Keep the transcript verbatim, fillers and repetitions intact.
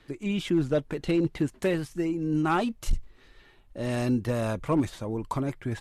The issues that pertain to Thursday night, and uh, I promise I will connect with